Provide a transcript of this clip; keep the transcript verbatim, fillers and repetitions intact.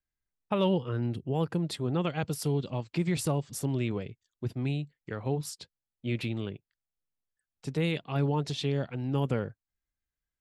Hello, and welcome to another episode of Give Yourself Some Leeway with me, your host, Eugene Lee. Today, I want to share another